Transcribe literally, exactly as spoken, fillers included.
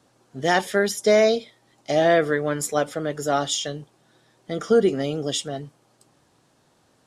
That first day, everyone slept from exhaustion, including the Englishmen.